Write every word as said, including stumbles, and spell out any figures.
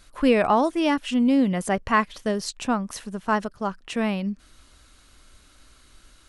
queer all the afternoon as I packed those trunks for the five o'clock train.